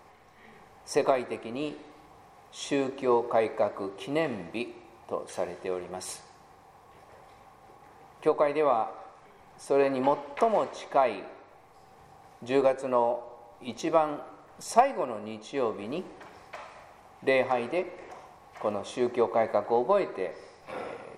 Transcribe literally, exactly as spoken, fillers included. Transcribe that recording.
世界的に宗教改革記念日とされております。教会ではそれに最も近いじゅうがつの一番最後の日曜日に礼拝でこの宗教改革を覚えて